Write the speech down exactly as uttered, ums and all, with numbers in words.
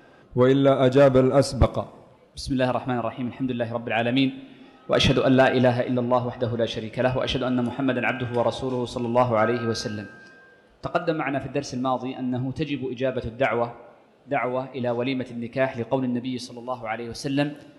وإلا أجاب الأسبق. بسم الله الرحمن الرحيم، الحمد لله رب العالمين، وأشهد أن لا إله إلا الله وحده لا شريك له، وأشهد أن محمدًا عبده ورسوله صلى الله عليه وسلم. تقدم معنا في الدرس الماضي أنه تجب إجابة الدعوة دعوة إلى وليمة النكاح لقول النبي صلى الله عليه وسلم: